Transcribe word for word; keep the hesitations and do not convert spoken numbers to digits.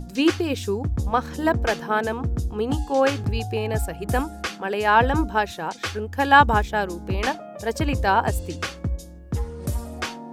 द्वीपेषु मह्ल प्रधानं मिनिकोय् द्वीपेन सहितं मलयाळं भाषा शृङ्खला भाषारूपेण प्रचलिता अस्ति।